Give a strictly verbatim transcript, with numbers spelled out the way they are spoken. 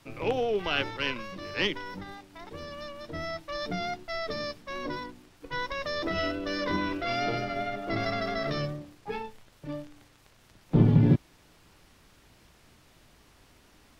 No, my friend, it ain't.